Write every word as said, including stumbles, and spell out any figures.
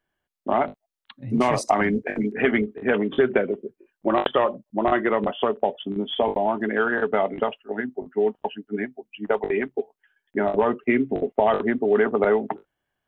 right? Not, I mean, and having having said that, if, when I start, when I get on my soapbox in the Southern Oregon area about industrial hemp or George Washington hemp or G W hemp or, you know, rope hemp or fiber hemp or whatever, they all,